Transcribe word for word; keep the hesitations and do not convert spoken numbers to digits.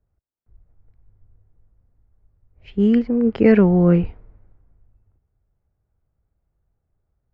фильм герой